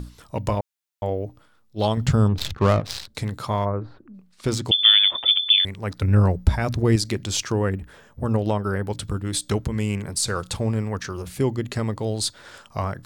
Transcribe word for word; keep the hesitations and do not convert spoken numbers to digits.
about how long-term stress can cause physical, like the neural pathways get destroyed. We're no longer able to produce dopamine and serotonin, which are the feel-good chemicals. Uh, it